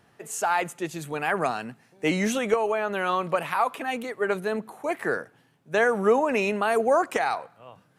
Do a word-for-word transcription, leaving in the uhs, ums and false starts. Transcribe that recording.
Side stitches when I run. They usually go away on their own, but how can I get rid of them quicker? They're ruining my workout.